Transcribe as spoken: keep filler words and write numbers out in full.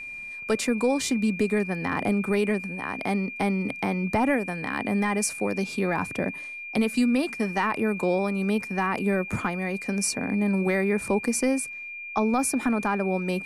But your goal should be bigger than that and greater than that and and and better than that. And that is for the hereafter. And if you make that your goal and you make that your primary concern and where your focus is, Allah subhanahu wa ta'ala will make